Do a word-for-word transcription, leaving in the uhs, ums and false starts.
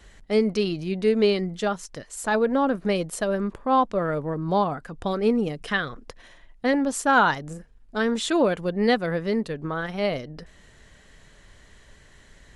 Indeed, you do me injustice. I would not have made so improper a remark upon any account, and besides, I am sure it would never have entered my head.